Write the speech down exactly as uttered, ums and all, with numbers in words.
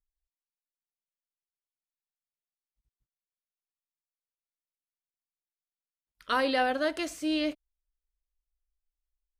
Ay, la verdad que sí, es